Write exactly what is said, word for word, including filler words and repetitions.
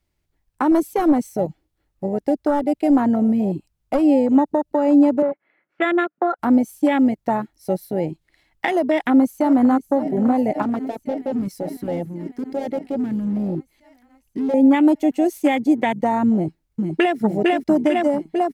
Ame sia ame sɔ, vovototo aɖeke manɔmee eye mɔkpɔkpɔe nye be fia nakpɔ ame sia ame ta sɔsɔe. Ele be ame sia ame nakpɔ gome le ametakpɔkpɔ me sɔsɔe vovototo aɖeke manɔmee. Le nyametsotso sia dzi dada me kple vovototo dede kple